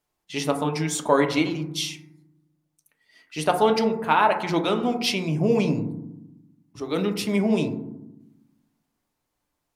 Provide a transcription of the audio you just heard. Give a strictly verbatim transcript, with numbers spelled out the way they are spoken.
A gente está falando de um score de elite. A gente está falando de um cara que jogando num time ruim, jogando num time ruim,